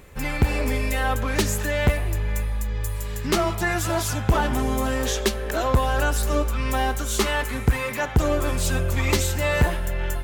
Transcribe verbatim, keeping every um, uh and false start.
Обними меня быстрей, но ты засыпай, малыш. Давай растопим этот снег и приготовимся к весне.